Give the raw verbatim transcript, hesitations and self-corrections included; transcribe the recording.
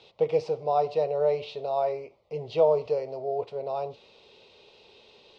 because of my generation, I enjoy doing the water, and I